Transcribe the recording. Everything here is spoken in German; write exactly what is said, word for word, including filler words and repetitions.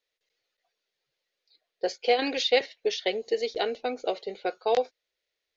Das Kerngeschäft beschränkte sich anfangs auf den Verkauf